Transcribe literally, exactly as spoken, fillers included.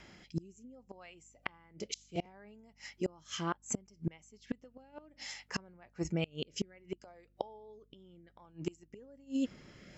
using your voice and sharing your heart-centered message with the world, come and work with me. If you're ready to go all in on visibility,